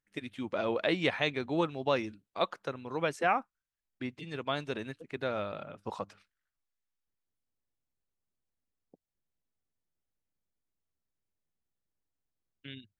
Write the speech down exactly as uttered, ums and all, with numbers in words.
اليوتيوب او اي حاجه جوه الموبايل اكتر من ربع ساعه، بيديني ريمايندر ان انت كده في خطر. امم